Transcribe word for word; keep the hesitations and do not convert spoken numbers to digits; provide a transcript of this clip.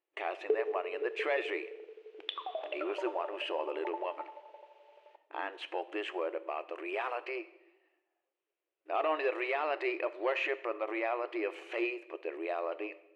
casting their money in the treasury. And he was the one who saw the little woman and spoke this word about the reality, not only the reality of worship and the reality of faith, but the reality